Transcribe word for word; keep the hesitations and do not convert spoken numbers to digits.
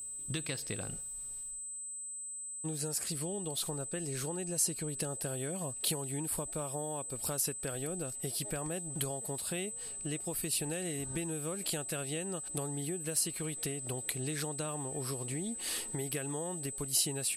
de Castellane. Nous inscrivons dans ce qu'on appelle les journées de la sécurité intérieure, qui ont lieu une fois par an à peu près à cette période, et qui permettent de rencontrer les professionnels et les bénévoles qui interviennent dans le milieu de la sécurité. Donc les gendarmes aujourd'hui, mais également des policiers nationaux.